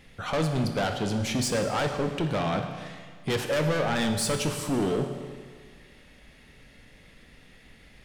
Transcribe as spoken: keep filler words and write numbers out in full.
her husband's baptism, she said, "I hope to God, if ever I am such a fool